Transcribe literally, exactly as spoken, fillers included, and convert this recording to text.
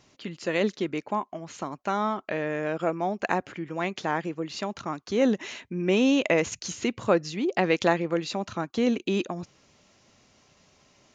culturel québécois, on s'entend, euh, remonte à plus loin que la Révolution tranquille, mais euh, ce qui s'est produit avec la Révolution tranquille et on